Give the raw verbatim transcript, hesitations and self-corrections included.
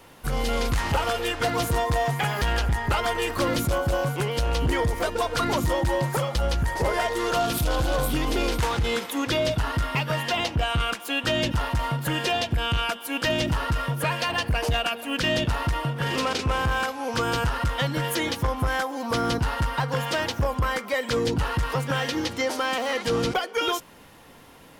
Taloni pe Kosovo, taloni Kosovo. Mi ò fẹ́ gbọ́ pé Kosovo, oya dúró Kosovo. Give me money today, I go spend am today, today na today, tangara tangara today. Man, my woman, anything for my woman, I go spend for my girl, oh, cause now you dey my head, oh.